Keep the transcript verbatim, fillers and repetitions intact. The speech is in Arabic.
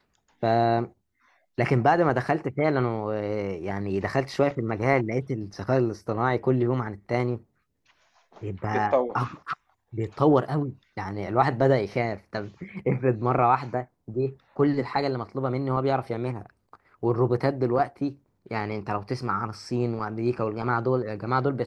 ف لكن بعد ما دخلت فعلا ويعني دخلت شويه في المجال، لقيت الذكاء الاصطناعي كل يوم عن التاني بيبقى بيتطور. أق- بيتطور قوي. يعني الواحد بدأ يخاف. طب افرض مرة واحدة جه كل الحاجة اللي مطلوبة مني هو بيعرف يعملها. والروبوتات دلوقتي، يعني انت لو تسمع عن الصين وامريكا والجماعة دول، الجماعة دول